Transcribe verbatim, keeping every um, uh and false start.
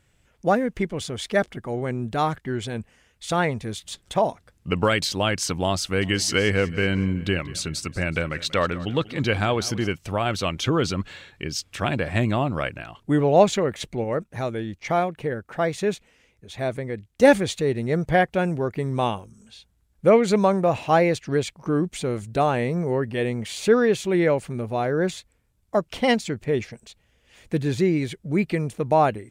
Why are people so skeptical when doctors and scientists talk? The bright lights of Las Vegas, they have been dim since the pandemic started. We'll look into how a city that thrives on tourism is trying to hang on right now. We will also explore how the child care crisis is having a devastating impact on working moms. Those among the highest risk groups of dying or getting seriously ill from the virus are cancer patients. The disease weakens the body,